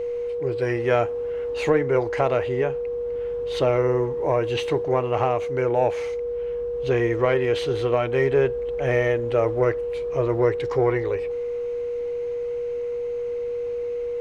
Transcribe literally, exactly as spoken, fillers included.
with the uh, three mil cutter here, so I just took one and a half mil off the radiuses that I needed and uh, worked, uh, worked accordingly.